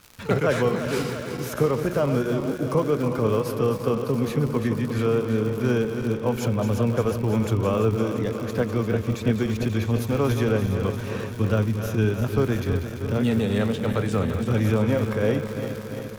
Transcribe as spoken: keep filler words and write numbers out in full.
No tak, bo skoro pytam, u kogo ten kolos, to, to, to musimy powiedzieć, że wy, owszem, Amazonka was połączyła, ale wy jakoś tak geograficznie byliście dość mocno rozdzieleni, bo, bo Dawid na Florydzie, tak? Nie, nie, ja mieszkam w Arizonie. W Arizonie, okej. Okay.